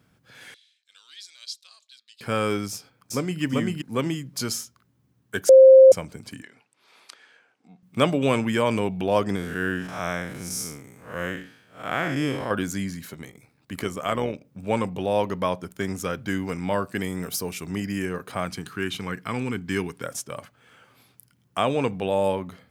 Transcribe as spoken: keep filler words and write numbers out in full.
And the reason I stopped is because let me give you, let me, let me just explain something to you. Number one, we all know blogging is very nice, right? I art is easy for me because I don't want to blog about the things I do in marketing or social media or content creation. Like, I don't want to deal with that stuff. I want to blog